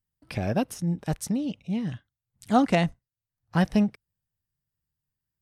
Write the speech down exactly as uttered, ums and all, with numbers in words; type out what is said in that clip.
Okay, that's that's neat. Yeah. Okay. I think